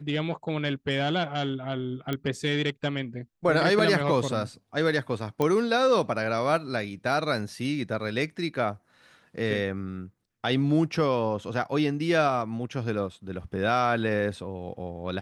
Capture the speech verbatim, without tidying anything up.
digamos, con el pedal al, al, al P C directamente. Bueno, hay varias cosas, forma. hay varias cosas. Por un lado, para grabar la guitarra en sí, guitarra eléctrica, eh, sí. hay muchos, o sea, hoy en día muchos de los, de los pedales o, o las